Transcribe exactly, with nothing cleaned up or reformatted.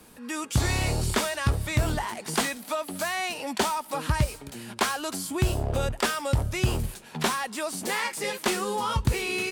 Do tricks when I feel like sit for fame, par for hype. I look sweet, but I'm a thief. Hide your snacks if you want peace.